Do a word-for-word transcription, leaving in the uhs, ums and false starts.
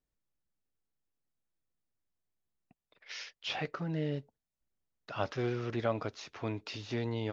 최근에 아들이랑 같이 본 디즈니